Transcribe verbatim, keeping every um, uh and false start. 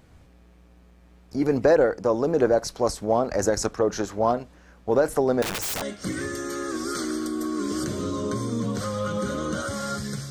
Even better, the limit of x plus one as x approaches one, well, that's the limit of the